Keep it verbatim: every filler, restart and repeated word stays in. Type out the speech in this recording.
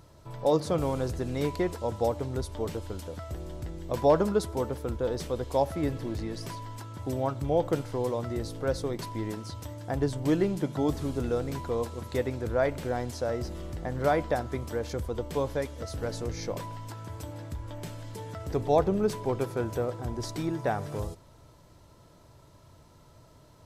also known as the naked or bottomless portafilter. A bottomless portafilter is for the coffee enthusiasts who want more control on the espresso experience and is willing to go through the learning curve of getting the right grind size and right tamping pressure for the perfect espresso shot. The bottomless portafilter and the steel tamper